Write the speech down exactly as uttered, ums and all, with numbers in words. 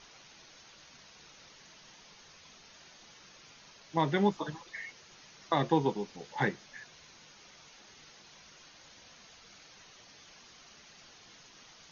まあ、でもそれ、あ、どうぞどうぞ。はい。